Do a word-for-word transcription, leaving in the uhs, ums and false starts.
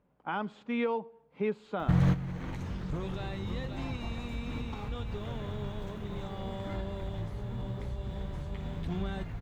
I'm still his son.